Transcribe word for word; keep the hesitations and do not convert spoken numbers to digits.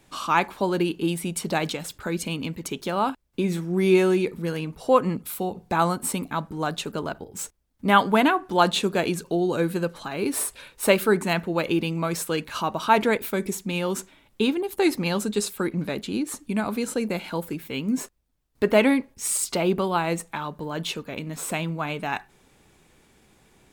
high quality, easy to digest protein in particular is really, really important for balancing our blood sugar levels. Now, when our blood sugar is all over the place, say for example, we're eating mostly carbohydrate focused meals, even if those meals are just fruit and veggies, you know, obviously they're healthy things, but they don't stabilize our blood sugar in the same way that